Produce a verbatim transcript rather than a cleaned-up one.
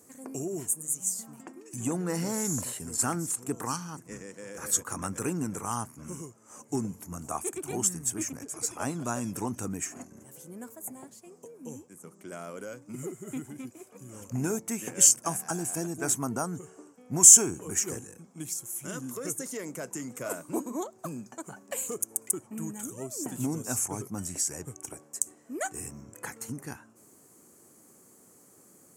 Oh. Lassen Sie sich's schmecken. Junge Hähnchen, sanft gebraten. Dazu kann man dringend raten. Und man darf getrost inzwischen etwas Rheinwein drunter mischen. Darf ich Ihnen noch was nachschenken? Oh, ist doch klar, oder? Nötig ist auf alle Fälle, dass man dann Mousseux bestelle. Nicht so viel. Ja, Prösterchen, Katinka. Du traust dich. Nun erfreut man sich Selbsttritt. Denn Katinka